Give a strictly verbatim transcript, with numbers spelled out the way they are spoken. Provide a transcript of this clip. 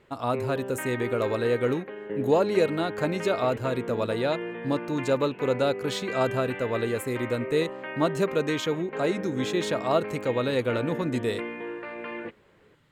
ಆಧಾರಿತ ಸೇವೆಗಳ ವಲಯಗಳು, ಗ್ವಾಲಿಯರ್ನ ಖನಿಜ ಆಧಾರಿತ ವಲಯ ಮತ್ತು ಜಬಲ್ಪುರದ ಕೃಷಿ ಆಧಾರಿತ ವಲಯ ಸೇರಿದಂತೆ ಮಧ್ಯಪ್ರದೇಶವು ಐದು ವಿಶೇಷ ಆರ್ಥಿಕ ವಲಯಗಳನ್ನು ಹೊಂದಿದೆ.